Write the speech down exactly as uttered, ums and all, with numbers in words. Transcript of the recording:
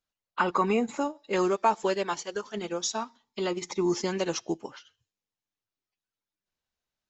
Al comienzo, Europa fue demasiado generosa en la distribución de los cupos.